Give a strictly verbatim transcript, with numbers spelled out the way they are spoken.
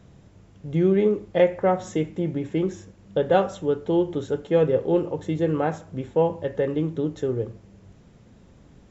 during aircraft safety briefings adults were told to secure their own oxygen mask before attending to children